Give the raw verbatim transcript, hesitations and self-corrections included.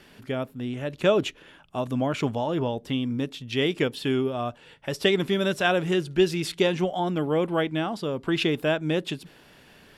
We've got the head coach of the Marshall volleyball team, Mitch Jacobs, who uh, has taken a few minutes out of his busy schedule on the road right now. So appreciate that, Mitch. It's